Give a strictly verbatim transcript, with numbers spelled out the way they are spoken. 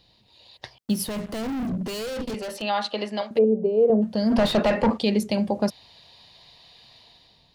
Isso é tão deles, assim, eu acho que eles não perderam tanto, acho até porque eles têm um pouco